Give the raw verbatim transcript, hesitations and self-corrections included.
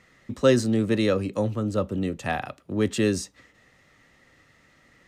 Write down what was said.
he plays a new video, he opens up a new tab, which is